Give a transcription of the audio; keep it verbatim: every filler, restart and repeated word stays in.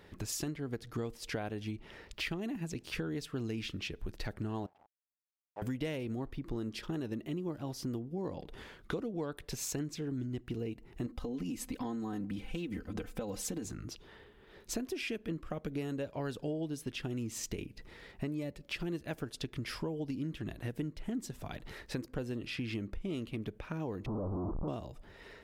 At the center of its growth strategy, China has a curious relationship with technology. Every day, more people in China than anywhere else in the world go to work to censor, manipulate, and police the online behavior of their fellow citizens. Censorship and propaganda are as old as the Chinese state, and yet China's efforts to control the internet have intensified since President Xi Jinping came to power in two thousand twelve.